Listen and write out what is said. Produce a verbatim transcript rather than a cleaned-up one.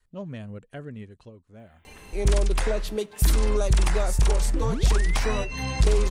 No man would ever need a cloak there. In on the clutch, make it seem like we got sports torch in the trunk.